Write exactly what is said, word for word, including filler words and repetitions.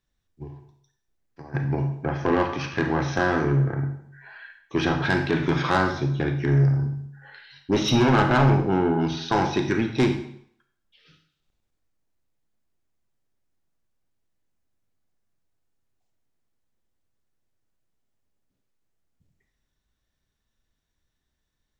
Bon, ouais, bon, va falloir que je prévoie ça, euh, que j'apprenne quelques phrases, quelques. Mais sinon là-bas, on, on se sent en sécurité.